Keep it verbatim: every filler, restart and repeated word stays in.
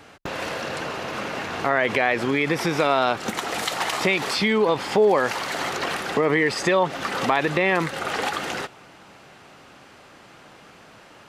All right, guys, we this is uh, take two of four. We're over here still by the dam.